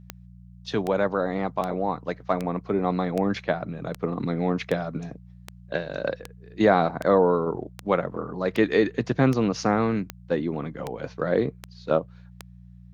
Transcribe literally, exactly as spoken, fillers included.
to whatever amp I want. Like if I want to put it on my orange cabinet, I put it on my orange cabinet. Uh, yeah, or whatever. Like it, it, it depends on the sound that you want to go with, right? So